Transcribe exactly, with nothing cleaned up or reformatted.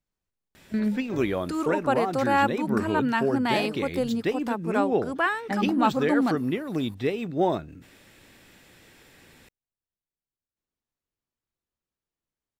टुर अपारेटरा बुक खालामना होनाय हटेलनि खथाफोराव गोबां खांखमाफोर दंमोन।